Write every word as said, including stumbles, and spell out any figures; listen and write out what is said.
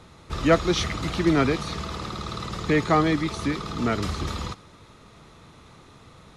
Yaklaşık iki bin adet P K M Bixi mermisi.